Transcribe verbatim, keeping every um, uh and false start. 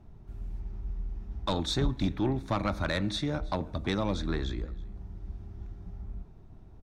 El seu títol fa referència al paper de l'Església.